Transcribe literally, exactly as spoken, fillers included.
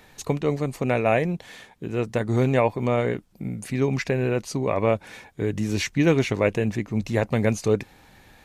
Es kommt irgendwann von allein, da, da gehören ja auch immer viele Umstände dazu, aber äh, diese spielerische Weiterentwicklung, die hat man ganz deutlich.